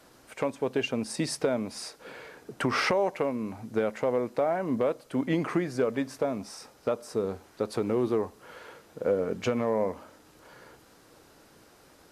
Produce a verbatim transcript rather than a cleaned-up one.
transportation systems to shorten their travel time, but to increase their distance. That's, a, that's another uh, general